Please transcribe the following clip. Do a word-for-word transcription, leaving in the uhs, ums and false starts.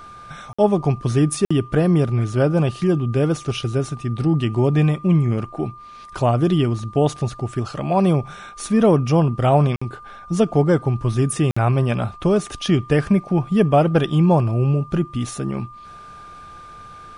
Ova kompozicija je premijerno izvedena hiljadu devetsto šezdeset druge. godine u Njujorku. Klavir je uz Bostonsku filharmoniju svirao John Browning, za koga je kompozicija i namenjena, to jest čiju tehniku je Barber imao na umu pri pisanju.